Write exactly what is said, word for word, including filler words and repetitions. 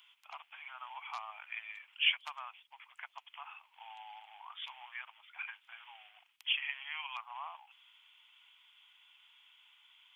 ardaygana waxa shaqadaas qofka ka qabta oo asagoo yar maskaxdiisa inuu jiheeyo la rabaa